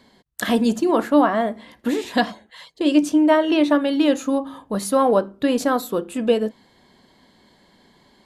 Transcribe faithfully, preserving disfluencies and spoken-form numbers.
哎，你听我说完，不是这就一个清单列上面列出我希望我对象所具备的